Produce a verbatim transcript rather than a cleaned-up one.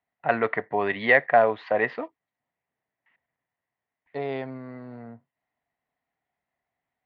¿A lo que podría causar eso? Em,